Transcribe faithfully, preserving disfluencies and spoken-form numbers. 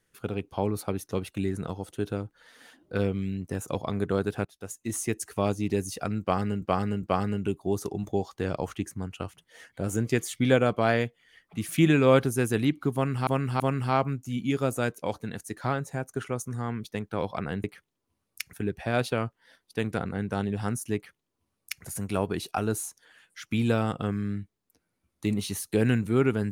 Frederik Paulus habe ich, glaube ich, gelesen, auch auf Twitter, ähm, der es auch angedeutet hat, das ist jetzt quasi der sich anbahnen, bahnen, bahnende große Umbruch der Aufstiegsmannschaft. Da sind jetzt Spieler dabei, die viele Leute sehr, sehr lieb gewonnen haben, haben, die ihrerseits auch den F C K ins Herz geschlossen haben. Ich denke da auch an einen Philipp Herrcher, ich denke da an einen Daniel Hanslik. Das sind, glaube ich, alles Spieler, ähm, denen ich es gönnen würde, wenn